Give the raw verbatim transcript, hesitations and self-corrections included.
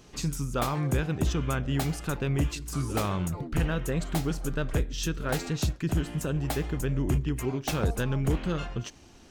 zusammen, während ich und meine Jungs grad der Mädchen zusammen. Penner, denkst du bist mit deinem Becken Shit reich, der Shit geht höchstens an die Decke, wenn du in die Wohnung scheißt. Deine Mutter und